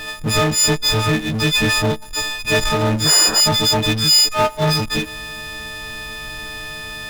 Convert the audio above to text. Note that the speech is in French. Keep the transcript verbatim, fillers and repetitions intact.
vingt-sept deux cent quatre-vingt-dix, cent soixante-dix, cent